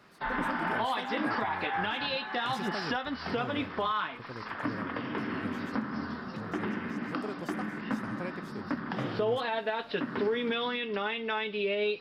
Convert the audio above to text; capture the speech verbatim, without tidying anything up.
Oh, I didn't crack it. ninety-eight thousand seven hundred seventy-five. So we'll add that to three million nine hundred ninety-eight.